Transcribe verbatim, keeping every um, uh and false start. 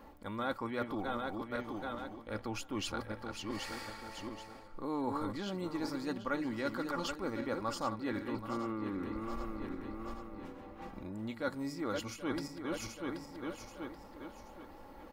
на клавиатуру. На клавиатуру. Это уж точно. Это уж точно. Ох, а где же мне интересно взять броню? Я как Рошпен, ребят, на самом деле. Тут никак не сделаешь. Ну что это? Что это? Что это?